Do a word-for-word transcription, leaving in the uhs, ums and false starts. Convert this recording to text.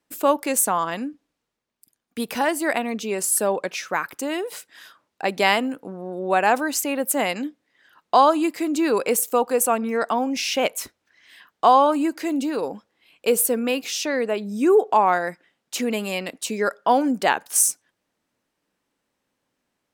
focus on, because your energy is so attractive, again, whatever state it's in, all you can do is focus on your own shit. All you can do is to make sure that you are tuning in to your own depths.